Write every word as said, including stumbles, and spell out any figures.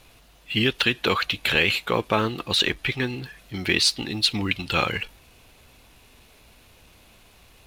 Hier tritt auch die Kraichgaubahn aus Eppingen im Westen ins Muldental.